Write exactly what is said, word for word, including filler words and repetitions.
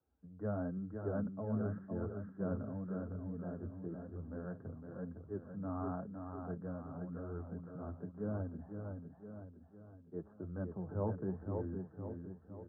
gun, gun ownership, gun owners in the United States of America. It's not the gun owners, it's not the gun. It's the mental health issues